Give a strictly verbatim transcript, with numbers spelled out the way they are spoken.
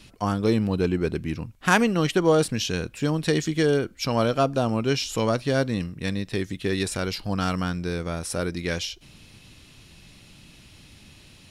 آهنگای این مدلی بده بیرون. همین نکته باعث میشه توی اون طیفی که شماره قبل در موردش صحبت کردیم، یعنی طیفی که یه سرش هنرمنده و سر دیگه‌اش